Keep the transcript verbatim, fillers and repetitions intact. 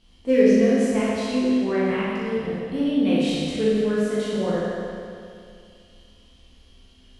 There is no statute or enactment of any nation to enforce such an order.